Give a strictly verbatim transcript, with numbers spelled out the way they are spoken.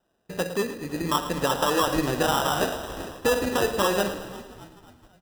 सकते easily market जाता हुआ अभी नजर आ रहा है। Thirty five thousand